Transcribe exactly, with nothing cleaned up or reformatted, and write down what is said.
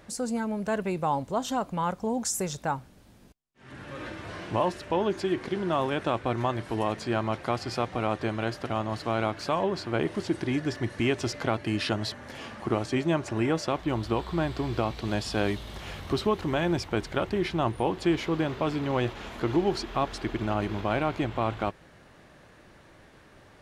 Uzņēmuma darbībā un plašāk Mārka Lūgas sižetā. Valsts policija krimināllietā par manipulācijām ar kases aparātiem restorānos Vairāk saules veikusi trīsdesmit piecas kratīšanas, kurās izņemts liels apjoms dokumentu un datu nesēju. Pusotru mēnesi pēc kratīšanām policija šodien paziņoja, ka guvusi apstiprinājumu vairākiem pārkāpumiem.